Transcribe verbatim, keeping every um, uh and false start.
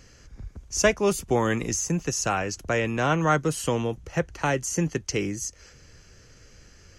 Cyclosporin is synthesized by a non-ribosomal peptide synthetase